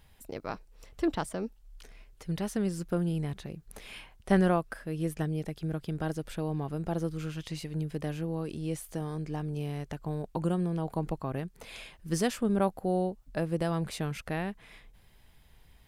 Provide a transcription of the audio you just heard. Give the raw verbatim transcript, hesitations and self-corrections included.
z nieba. Tymczasem? Tymczasem jest zupełnie inaczej. Ten rok jest dla mnie takim rokiem bardzo przełomowym. Bardzo dużo rzeczy się w nim wydarzyło i jest on dla mnie taką ogromną nauką pokory. W zeszłym roku wydałam książkę